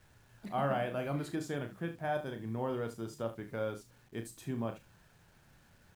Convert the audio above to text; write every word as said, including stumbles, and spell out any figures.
All right, like I'm just gonna stay on a crit path and ignore the rest of this stuff because it's too much.